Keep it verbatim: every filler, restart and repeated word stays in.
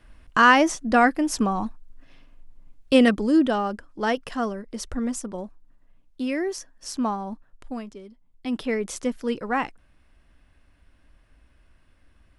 Eyes dark and small. In a blue dog, light color is permissible. Ears small, pointed, and carried stiffly erect.